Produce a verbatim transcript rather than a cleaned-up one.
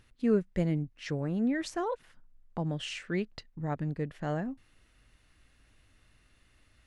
You have been enjoying yourself?" almost shrieked Robin Goodfellow.